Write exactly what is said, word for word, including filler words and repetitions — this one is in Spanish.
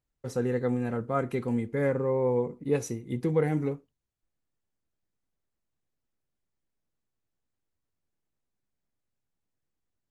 salir a caminar al parque con mi perro y así. ¿Y tú, por ejemplo?